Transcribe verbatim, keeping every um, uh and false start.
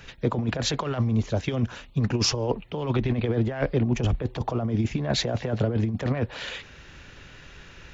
el comunicarse con la administración, incluso todo lo que tiene que ver ya en muchos aspectos con la medicina, se hace a través de Internet.